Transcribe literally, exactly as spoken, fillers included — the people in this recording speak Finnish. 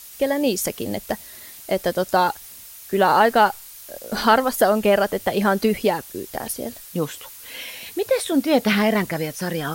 liikkeellä niissäkin, että, että tota, kyllä aika harvassa on kerrat, että ihan tyhjää pyytää siellä. Just. Miten sun tie tähän Eränkävijät-sarjaan